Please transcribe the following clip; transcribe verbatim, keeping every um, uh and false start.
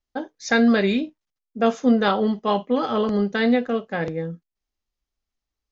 Sant Marí va fundar un poble a la muntanya calcària.